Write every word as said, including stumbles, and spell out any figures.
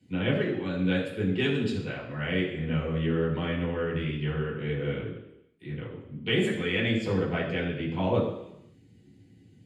Now, everyone that's been given to them, right? You know, you're a minority, you're, uh, you know, basically any sort of identity politics